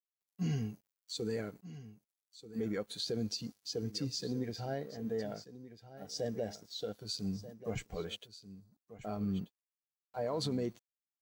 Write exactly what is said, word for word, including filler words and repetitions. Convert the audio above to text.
So they are so they maybe up to seventy, seventy centimeters high, and they are uh, sandblasted surface and brush polished. Um, I also made